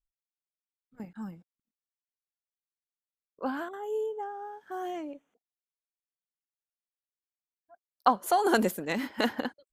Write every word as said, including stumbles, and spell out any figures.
はいはい。わあ、いいな。はい。あ、そうなんですね。